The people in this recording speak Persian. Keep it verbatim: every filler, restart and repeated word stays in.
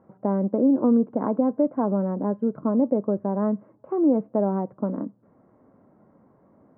به این امید که اگر بتوانند از رودخانه بگذرند کمی استراحت کنند.